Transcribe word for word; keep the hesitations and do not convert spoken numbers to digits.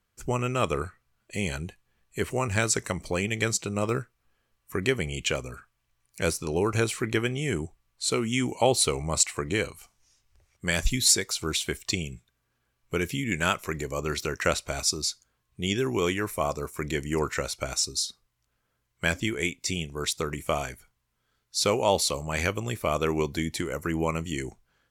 with one another, and, if one has a complaint against another, forgiving each other. As the Lord has forgiven you, so you also must forgive. Matthew six, verse fifteen. But if you do not forgive others their trespasses, neither will your Father forgive your trespasses. Matthew eighteen, verse thirty-five. So also my heavenly Father will do to every one of you,